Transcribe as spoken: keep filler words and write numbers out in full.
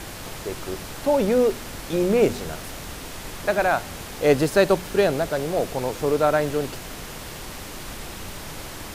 していくというイメージなんです。だから、えー、実際トッププレーヤーの中にもこのショルダーライン上に